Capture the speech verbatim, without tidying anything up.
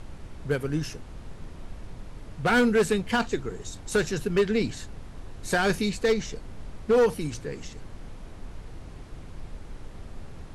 revolution. Boundaries and categories such as the Middle East, Southeast Asia, Northeast Asia,